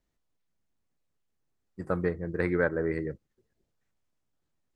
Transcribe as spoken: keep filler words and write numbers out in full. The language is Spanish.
Yo también, Andrés Guibar, le dije yo.